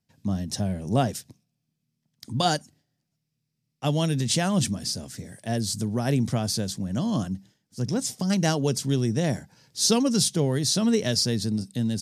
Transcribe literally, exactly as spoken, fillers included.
my entire life. But I wanted to challenge myself here. As the writing process went on, it's like, let's find out what's really there. Some of the stories, some of the essays in, the, in this